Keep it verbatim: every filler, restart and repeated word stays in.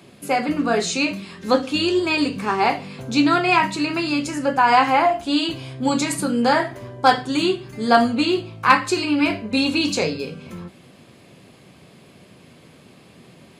Seven वर्षीय वकील ने लिखा है, जिन्होंने एक्चुअली में ये चीज बताया है कि मुझे सुंदर, पतली, लंबी एक्चुअली में बीवी चाहिए।